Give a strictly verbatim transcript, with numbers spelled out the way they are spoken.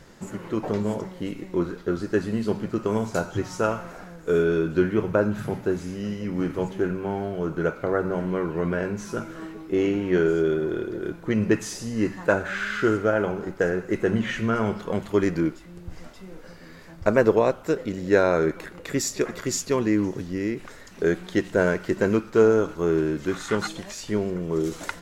Plutôt tendance, qui, aux, aux États-Unis, ils ont plutôt tendance à appeler ça euh, de l'urban fantasy ou éventuellement euh, de la paranormal romance. Et euh, Queen Betsy est à cheval, est à, est à mi-chemin entre, entre les deux. À ma droite, il y a Christian, Christian Léourier, euh, qui, est un, qui est un auteur euh, de science-fiction euh,